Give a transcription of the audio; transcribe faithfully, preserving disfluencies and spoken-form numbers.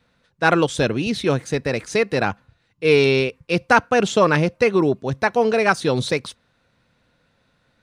dar los servicios, etcétera, etcétera. Eh, estas personas, este grupo, esta congregación se